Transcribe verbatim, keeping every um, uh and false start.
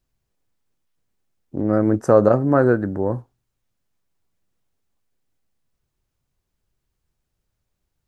Não é muito saudável, mas é de boa.